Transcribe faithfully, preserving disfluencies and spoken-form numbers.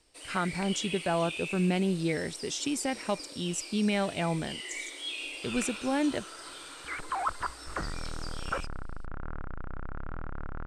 compound she developed over many years that she said helped ease female ailments. It was a blend of